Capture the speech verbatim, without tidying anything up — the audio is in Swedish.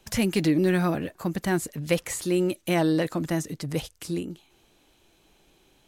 Tänker du när du hör kompetensväxling eller kompetensutveckling?